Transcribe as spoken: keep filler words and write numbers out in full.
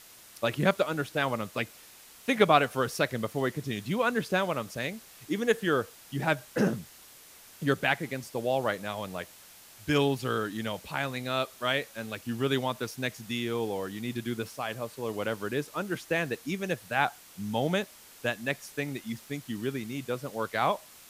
Like, you have to understand what I'm like. Think about it for a second before we continue. Do you understand what I'm saying? Even if you're you have your back against the wall right now and like bills are, you know, piling up, right? And like you really want this next deal or you need to do this side hustle or whatever it is, understand that even if that moment, that next thing that you think you really need doesn't work out,